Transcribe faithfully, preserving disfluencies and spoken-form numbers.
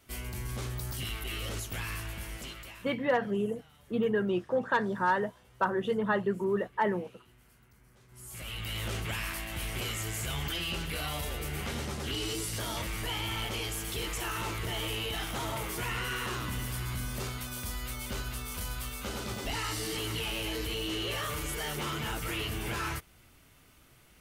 Début avril, il est nommé contre-amiral par le général de Gaulle à Londres.